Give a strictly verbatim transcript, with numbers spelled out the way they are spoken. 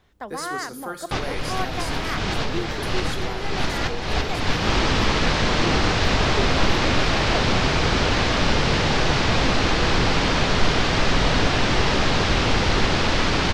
แต่ว่าหมอก็บอกว่าโทษแกอ่ะดีขึ้นที่ช่วยเลยนะ